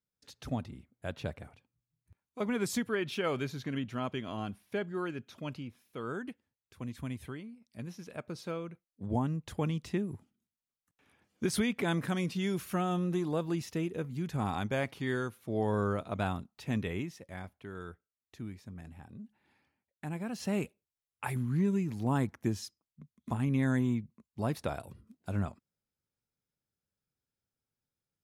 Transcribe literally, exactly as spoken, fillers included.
twenty at checkout. Welcome to the Super eight Show. This is going to be dropping on February the twenty-third, twenty twenty-three, and this is episode one twenty-two. This week, I'm coming to you from the lovely state of Utah. I'm back here for about ten days after two weeks in Manhattan. And I got to say, I really like this binary lifestyle. I don't know.